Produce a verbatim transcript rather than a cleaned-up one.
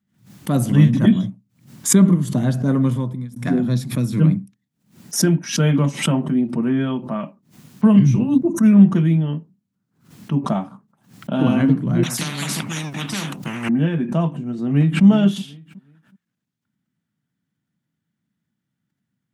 Fazes bem também. Sempre gostaste de dar umas voltinhas de carro, acho que fazes sempre, bem. Sempre gostei, gosto de puxar um bocadinho por ele, pá. Pronto, hum. vou preferir um bocadinho do carro. Claro, uh, claro. Com a minha mulher e tal, com os meus amigos, mas